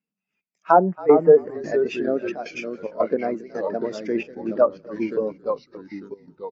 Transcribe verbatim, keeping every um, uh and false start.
Hunt faces an additional charge for organizing a demonstration without approval.